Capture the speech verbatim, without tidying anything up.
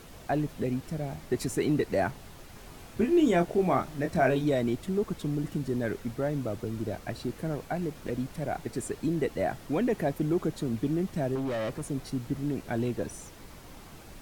alif ɗari tara da casa'in da ɗaya. Birnin ya koma na tarayya ne tun lokacin mulkin Janar Ibrahim Babangida a shekarar alif ɗari tara da casa'in da ɗaya, wanda kafin lokacin birnin tarayya ya kasance birnin a Lagos.